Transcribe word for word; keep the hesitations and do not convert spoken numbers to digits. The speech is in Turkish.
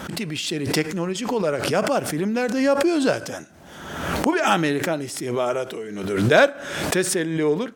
Bu tip işleri teknolojik olarak yapar. Filmlerde yapıyor zaten. Bu bir Amerikan istihbarat oyunudur der. Teselli olur.